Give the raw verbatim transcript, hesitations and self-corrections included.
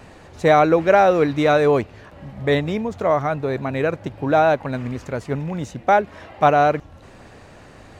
se ha logrado el día de hoy. Venimos trabajando de manera articulada con la administración municipal para dar